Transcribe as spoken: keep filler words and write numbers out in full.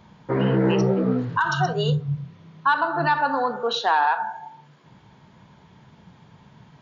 Actually, habang pinapanood ko siya,